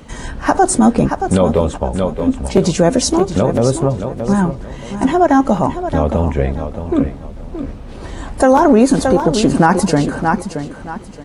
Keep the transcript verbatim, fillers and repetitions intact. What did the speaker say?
How about smoking? How about no, smoking? don't smoke. No, don't smoke. Did, did you ever smoke? Did no, ever never smoke. smoke. Wow. And how about alcohol? How about no, alcohol? don't drink. No, don't hmm. drink. There are a lot of reasons people choose not to drink. Not to drink. Not to drink.